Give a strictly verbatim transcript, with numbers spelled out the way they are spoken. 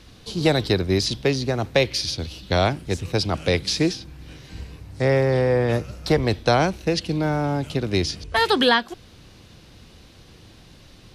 Για να κερδίσεις, παίζεις για να παίξεις αρχικά, γιατί θες να παίξεις. Ε, και μετά θες και να κερδίσεις. Μετά τον Black